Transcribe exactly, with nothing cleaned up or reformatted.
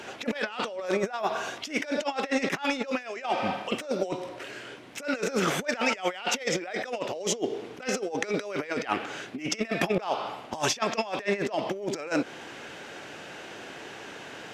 就被拿走了，你知道吗？去跟中华电信抗议都没有用，我这我真的是非常咬牙切齿来跟我投诉。但是我跟各位朋友讲，你今天碰到哦像中华电信这种不负责任。